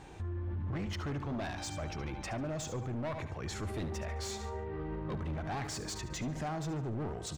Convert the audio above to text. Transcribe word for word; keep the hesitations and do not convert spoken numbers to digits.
Reach critical mass by joining Temenos Open Marketplace for fintechs, opening up access to two thousand of the world's